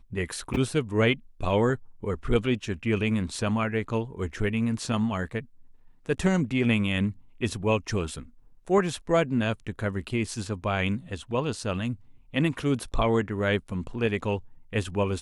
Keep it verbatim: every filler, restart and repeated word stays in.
The exclusive right, power, or privilege of dealing in some article or trading in some market. The term dealing in is well chosen, for it is broad enough to cover cases of buying as well as selling and includes power derived from political as well as